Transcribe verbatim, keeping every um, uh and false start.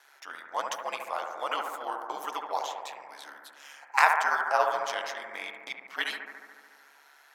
one twenty-five one oh four over the Washington Wizards after Alvin Gentry made a pretty